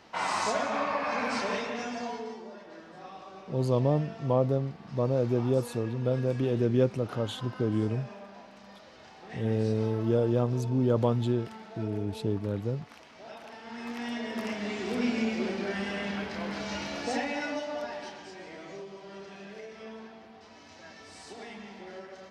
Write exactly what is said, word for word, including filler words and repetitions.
O zaman madem bana edebiyat sordun, ben de bir edebiyatla karşılık veriyorum. Ee, ya, yalnız bu yabancı e, şeylerden.